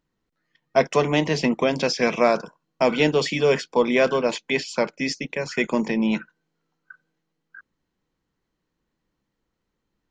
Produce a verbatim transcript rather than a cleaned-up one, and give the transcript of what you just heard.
Actualmente se encuentra cerrado, habiendo sido expoliado las piezas artísticas que contenía.